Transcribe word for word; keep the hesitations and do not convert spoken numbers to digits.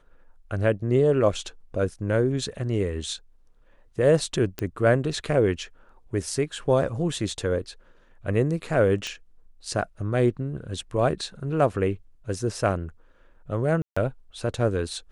and had near lost both nose and ears. There stood the grandest carriage with six white horses to it, and in the carriage sat a maiden as bright and lovely as the sun, and round her sat others,